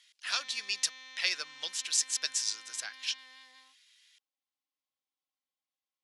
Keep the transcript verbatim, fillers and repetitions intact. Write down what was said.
How do you mean to pay the monstrous expenses of this action?